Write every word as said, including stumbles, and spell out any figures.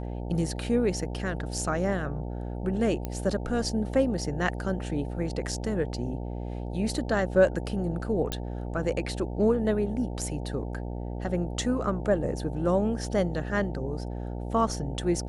in his curious account of Siam, relates that a person famous in that country for his dexterity used to divert the king in court by the extraordinary leaps he took, having two umbrellas with long slender handles fastened to his